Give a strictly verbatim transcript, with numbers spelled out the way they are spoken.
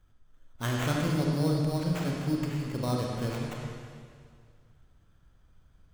And something more important than food to think about at present.